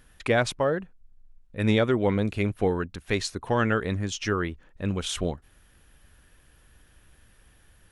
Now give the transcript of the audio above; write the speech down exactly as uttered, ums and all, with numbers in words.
Gaspard and the other woman came forward to face the coroner and his jury and was sworn.